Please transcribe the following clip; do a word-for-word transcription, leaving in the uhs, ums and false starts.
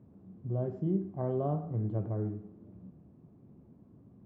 Blaise Arla and Jabari